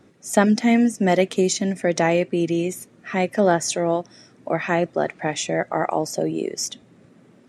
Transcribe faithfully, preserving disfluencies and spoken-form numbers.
Sometimes medication for diabetes, high cholesterol, or high blood pressure are also used.